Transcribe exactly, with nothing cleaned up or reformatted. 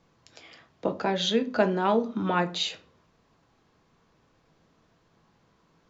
покажи канал матч